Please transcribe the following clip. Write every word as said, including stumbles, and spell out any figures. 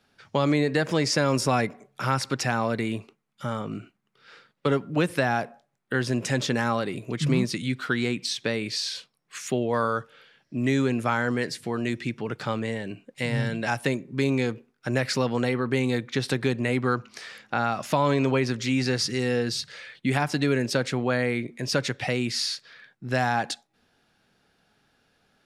Well, I mean, it definitely sounds like hospitality. Um, but with that, there's intentionality, which mm-hmm. means that you create space for new environments, for new people to come in. And mm-hmm. I think being a, a next level neighbor, being a, just a good neighbor, uh, following the ways of Jesus is you have to do it in such a way, in such a pace that